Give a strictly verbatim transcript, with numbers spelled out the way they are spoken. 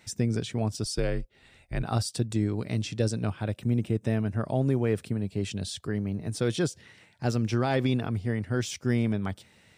things that she wants to say and us to do, and she doesn't know how to communicate them, and her only way of communication is screaming. And so it's just, as I'm driving, I'm hearing her scream, and my